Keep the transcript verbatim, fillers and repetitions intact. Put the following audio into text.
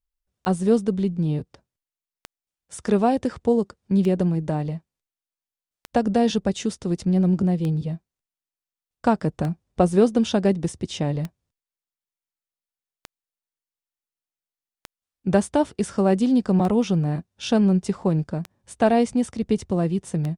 А звезды бледнеют. Скрывает их полог неведомой дали. Так дай же почувствовать мне на мгновенье. Как это, по звездам шагать без печали? Достав из холодильника мороженое, Шеннон тихонько, стараясь не скрипеть половицами,